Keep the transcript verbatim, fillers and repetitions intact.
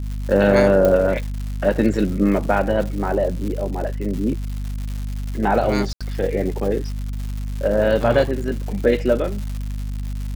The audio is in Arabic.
تمام. آآ هتنزل بم بعدها بمعلقة دقيق أو معلقتين دقيق، معلقة تمام. ونُص كفاية يعني كويس، آآ بعدها آه. تنزل بكوباية لبن.